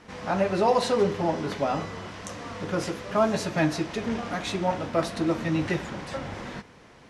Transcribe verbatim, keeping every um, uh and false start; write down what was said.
And it was also important as well because the Kindness Offensive didn't actually want the bus to look any different.